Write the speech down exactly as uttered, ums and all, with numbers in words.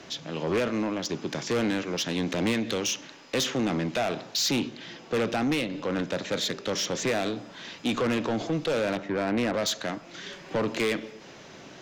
El Gobierno, las diputaciones, los ayuntamientos, es fundamental, sí, pero también con el tercer sector social y con el conjunto de la ciudadanía vasca, porque